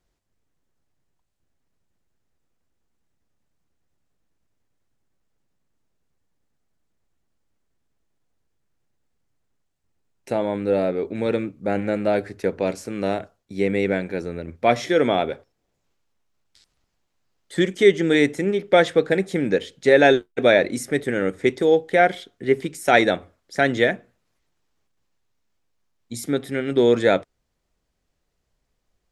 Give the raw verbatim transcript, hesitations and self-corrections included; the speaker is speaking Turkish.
Tamamdır abi. Umarım benden daha kötü yaparsın da yemeği ben kazanırım. Başlıyorum abi. Türkiye Cumhuriyeti'nin ilk başbakanı kimdir? Celal Bayar, İsmet İnönü, Fethi Okyar, Refik Saydam. Sence? İsmet İnönü doğru cevap.